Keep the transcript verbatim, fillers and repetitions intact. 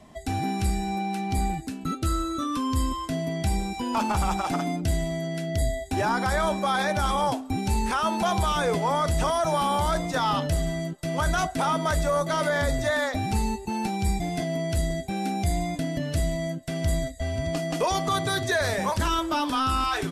Ya kayo pa na ho kamba mayo otorwa oja mwana pama joka beje Oko tuje o kamba mayo